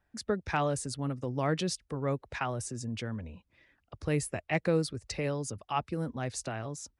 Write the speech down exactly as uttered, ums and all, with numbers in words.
Königsberg Palace is one of the largest Baroque palaces in Germany, a place that echoes with tales of opulent lifestyles,